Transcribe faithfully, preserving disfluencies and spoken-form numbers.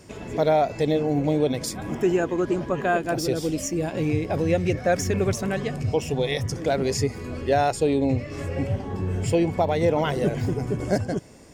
para tener un muy buen éxito. Usted lleva poco tiempo acá a cargo de la policía. Eh, ¿Ha podido ambientarse en lo personal ya? Por supuesto, claro que sí. Ya soy un, soy un papayero más ya.